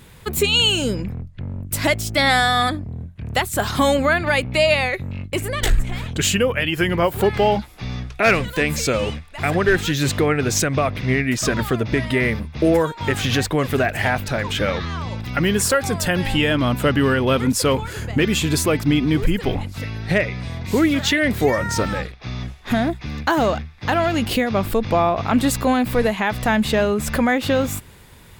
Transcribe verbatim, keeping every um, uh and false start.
Team. Touchdown. That's a home run right there. Isn't that a ten? Does she know anything about football? I don't think so. I wonder if she's just going to the Sembach Community Center for the big game, or if she's just going for that halftime show. I mean, it starts at ten p.m. on February eleventh, so maybe she just likes meeting new people. Hey, who are you cheering for on Sunday? Huh? Oh, I don't really care about football. I'm just going for the halftime shows, commercials.